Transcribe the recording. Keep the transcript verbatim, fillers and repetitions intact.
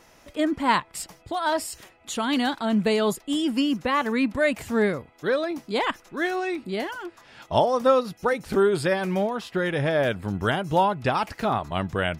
impact. Plus, China unveils E V battery breakthrough. Really? Yeah. Really? Yeah. All of those breakthroughs and more straight ahead from Brad Blog dot com. I'm Brad